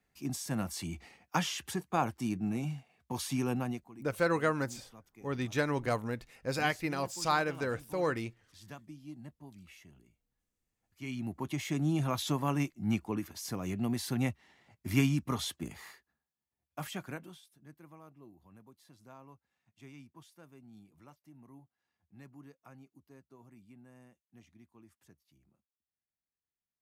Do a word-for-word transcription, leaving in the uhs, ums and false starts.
inscenací. Až před pár týdny the federal government or the general government is acting outside of their authority. K jejímu potěšení hlasovali nikoliv zcela jednomyslně v její prospěch. Avšak radost netrvala dlouho, neboť se zdálo, že její postavení v Latimru nebude ani u této hry jiné než kdykoliv předtím.